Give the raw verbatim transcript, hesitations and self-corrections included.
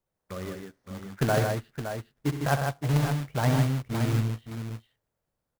Neue. Vielleicht, vielleicht ist das ein ganz klein wenig